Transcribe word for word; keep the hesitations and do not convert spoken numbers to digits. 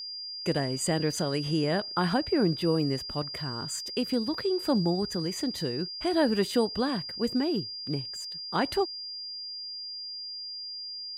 G'day, Sandra Sully here. I hope you're enjoying this podcast. If you're looking for more to listen to, head over to Short Black with me next. I talk